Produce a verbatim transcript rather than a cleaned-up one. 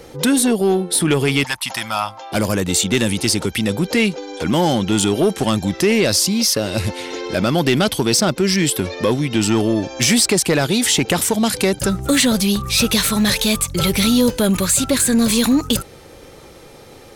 deux euros sous l'oreiller de la petite Emma. Alors elle a décidé d'inviter ses copines à goûter. Seulement deux euros pour un goûter à six, la maman d'Emma trouvait ça un peu juste. Bah oui, deux euros. Jusqu'à ce qu'elle arrive chez Carrefour Market. Aujourd'hui, chez Carrefour Market, le grillé aux pommes pour six personnes environ est